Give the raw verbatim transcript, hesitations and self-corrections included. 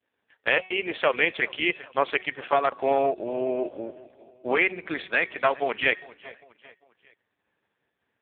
É, inicialmente aqui, nossa equipe fala com o, o, o Eniclis, né, que dá um bom dia aqui.